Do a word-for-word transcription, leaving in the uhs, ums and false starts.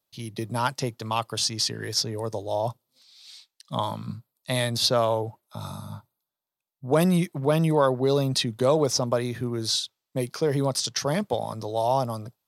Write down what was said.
He did not take democracy seriously or the law. Um, and so uh, when you when you are willing to go with somebody who has made clear he wants to trample on the law and on the